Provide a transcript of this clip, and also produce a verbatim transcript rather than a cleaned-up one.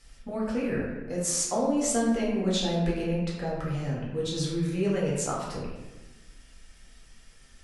More clear. It's only something which I am beginning to comprehend, which is revealing itself to me.